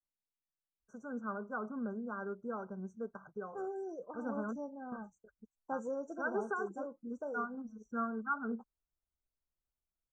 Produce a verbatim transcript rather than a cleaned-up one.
是正常的掉，就门牙都掉，感觉是被打掉了，对，而且好像天哪，导致这个牙齿就被，然后一直伤，你知道很苦。